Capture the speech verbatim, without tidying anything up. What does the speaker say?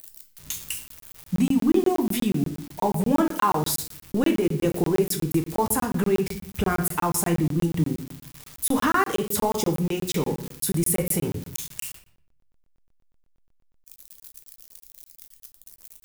The window view of one house wey dey decorate with a porter-grade plant outside the window to add a touch of nature to the setting.